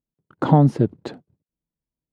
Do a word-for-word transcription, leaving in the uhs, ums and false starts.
concept